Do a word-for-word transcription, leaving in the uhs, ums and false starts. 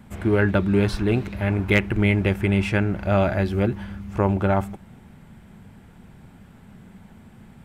Q L W S link and get main definition uh, as well from graph